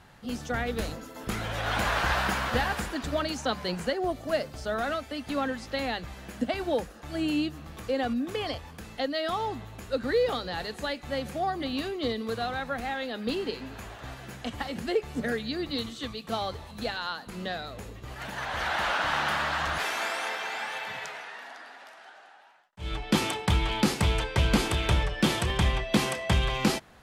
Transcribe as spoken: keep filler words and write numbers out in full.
He's driving. That's the twenty-somethings. They will quit, sir. I don't think you understand. They will leave in a minute, and they all agree on that. It's like they formed a union without ever having a meeting. And I think their union should be called Yeah, No.